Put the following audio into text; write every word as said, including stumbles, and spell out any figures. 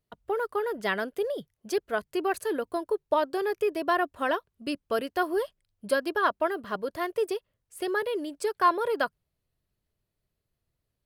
ଆପଣ କ'ଣ ଜାଣନ୍ତିନି ଯେ ପ୍ରତିବର୍ଷ ଲୋକଙ୍କୁ ପଦୋନ୍ନତି ଦେବାର ଫଳ ବିପରୀତ ହୁଏ, ଯଦିବା ଆପଣ ଭାବୁଥାନ୍ତି ଯେ ସେମାନେ ନିଜ କାମରେ ଦକ୍ଷ?